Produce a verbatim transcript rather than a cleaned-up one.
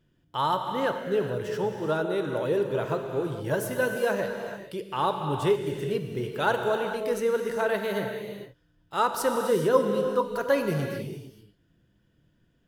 आपने अपने वर्षों पुराने लॉयल ग्राहक को यह सिला दिया है कि आप मुझे इतनी बेकार क्वॉलिटी के ज़ेवर दिखा रहे हैं। आपसे मुझे यह उम्मीद तो कतई नहीं थी।